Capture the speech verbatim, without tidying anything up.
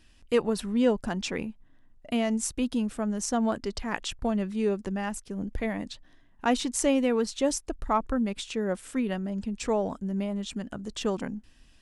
It was real country, and speaking from the somewhat detached point of view of the masculine parent, I should say there was just the proper mixture of freedom and control in the management of the children.